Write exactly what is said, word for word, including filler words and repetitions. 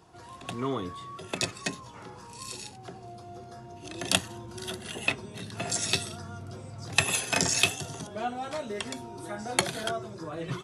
नौ inch. लेकिन